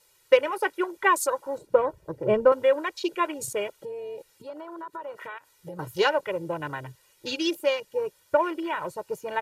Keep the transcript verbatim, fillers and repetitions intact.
tenemos aquí un caso justo okay. en donde una chica dice que tiene una pareja demasiado querendona, mana. Y dice que todo el día, o sea, que si en la